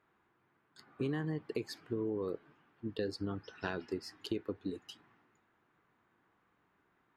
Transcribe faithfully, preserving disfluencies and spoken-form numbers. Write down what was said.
Internet Explorer does not have this capability.